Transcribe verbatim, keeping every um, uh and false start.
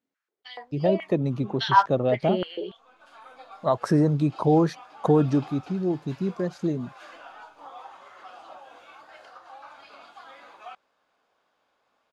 की हेल्प करने की कोशिश कर रहा था। ऑक्सीजन की खोज खोज जो की थी वो की थी प्रेस्ली ने।